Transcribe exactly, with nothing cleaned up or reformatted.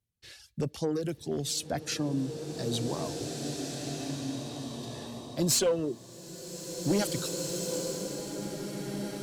the political spectrum as well. And so we have to